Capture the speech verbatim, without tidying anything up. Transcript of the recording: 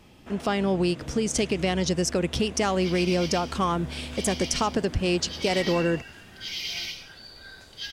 And final week, please take advantage of this. Go to kate dalley radio dot com. It's at the top of the page. Get it ordered.